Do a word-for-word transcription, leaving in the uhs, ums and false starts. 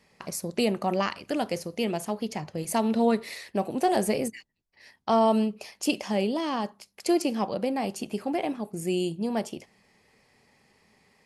Cái số tiền còn lại, tức là cái số tiền mà sau khi trả thuế xong thôi, nó cũng rất là dễ dàng. Ờm, chị thấy là chương trình học ở bên này, chị thì không biết em học gì nhưng mà chị